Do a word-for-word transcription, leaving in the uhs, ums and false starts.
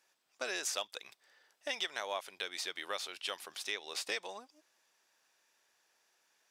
but it is something. And given how often W C W wrestlers jump from stable to stable,